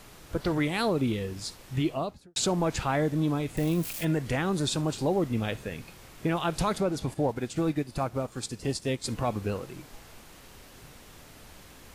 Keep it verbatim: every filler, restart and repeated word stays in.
But the reality is, the ups are so much higher than you might think, and the downs are so much lower than you might think. You know, I've talked about this before, but it's really good to talk about for statistics and probability.